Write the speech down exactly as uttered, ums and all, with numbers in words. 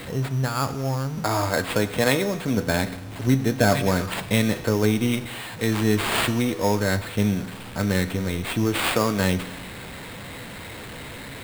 is not warm. Ah, uh, it's like, can I get one from the back? We did that once, and the lady is this sweet old African American lady. She was so nice.